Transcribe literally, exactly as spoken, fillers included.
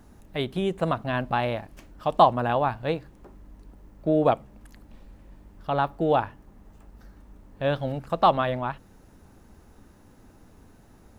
ไอ้ที่สมัครงานไปอ่ะเขาตอบมาแล้วว่าเฮ้ยกูแบบเขารับกูอ่ะเออของเขาตอบมายังวะ